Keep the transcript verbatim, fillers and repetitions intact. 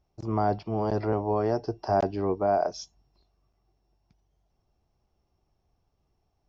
از مجموعه روایت تجربه است.